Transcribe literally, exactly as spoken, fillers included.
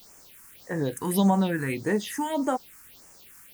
Evet, o zaman öyleydi. Şu anda